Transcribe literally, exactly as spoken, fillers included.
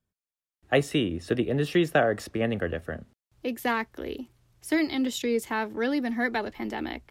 I see. So the industries that are expanding are different. Exactly. Certain industries have really been hurt by the pandemic,